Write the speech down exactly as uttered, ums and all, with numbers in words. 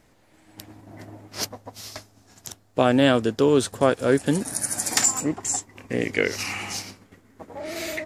By now the door is quite open. Oops, there you go.